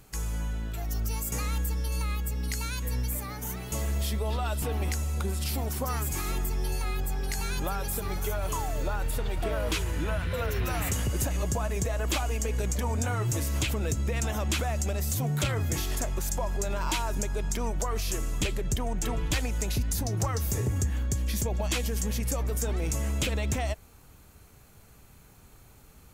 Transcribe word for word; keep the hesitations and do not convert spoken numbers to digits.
She gon' lie to me, cause the truth hurts. Lie to me, girl, lie to me, girl. Look, look, look. The type of body that'll probably make a dude nervous. From the den in her back, man, it's too curvish. Type of sparkle in her eyes, make a dude worship. Make a dude do anything, she too worth it. She spoke my interest when she talking to me. Play that cat.